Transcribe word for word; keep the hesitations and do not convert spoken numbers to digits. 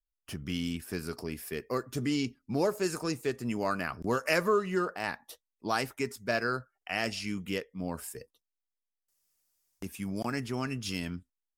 to be physically fit, or to be more physically fit than you are now. Wherever you're at, life gets better as you get more fit. If you want to join a gym,